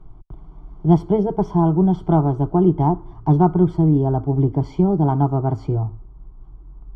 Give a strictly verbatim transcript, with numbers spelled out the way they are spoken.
Després de passar algunes proves de qualitat, es va procedir a la publicació de la nova versió.